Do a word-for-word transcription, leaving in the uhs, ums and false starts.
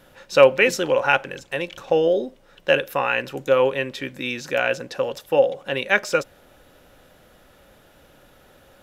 So basically what will happen is any coal that it finds will go into these guys until it's full. Any excess